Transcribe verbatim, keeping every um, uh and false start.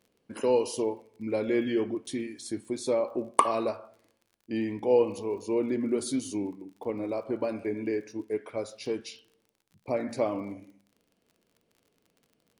Inhloso mlaleli ukuthi sifisa ukuqala inkonzo zolimi lwesiZulu khona lapha ebandleni lethu eChristchurch Pinetown